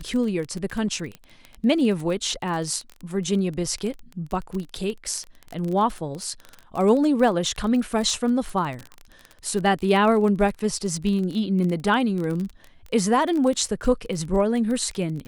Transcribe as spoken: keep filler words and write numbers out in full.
peculiar to the country, many of which, as Virginia biscuit, buckwheat cakes, and waffles, are only relished coming fresh from the fire, so that the hour when breakfast is being eaten in the dining room is that in which the cook is broiling her skin